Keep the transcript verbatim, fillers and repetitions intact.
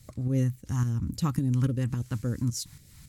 with um, talking a little bit about the Burton's